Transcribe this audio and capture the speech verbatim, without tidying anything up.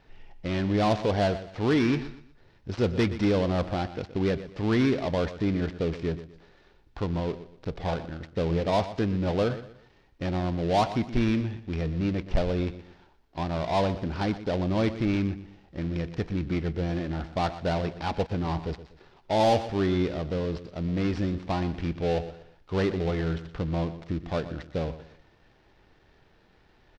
And we also had three, this is a big deal in our practice, so we had three of our senior associates promote to partners. So we had Austin Miller in our Milwaukee team, we had Nina Kelly on our Arlington Heights, Illinois team, and we had Tiffany Biederben in our Fox Valley, Appleton office. All three of those amazing, fine people, great lawyers, promote to partners. So